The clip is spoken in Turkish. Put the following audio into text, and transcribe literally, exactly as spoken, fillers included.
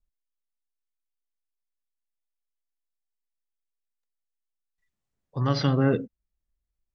Ondan sonra da